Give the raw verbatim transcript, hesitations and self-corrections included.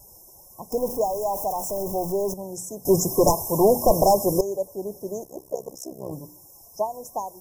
Aqui no Piauí, a operação envolveu os municípios de Piracuruca, Brasileira, Piripiri e Pedro segundo. Já no estado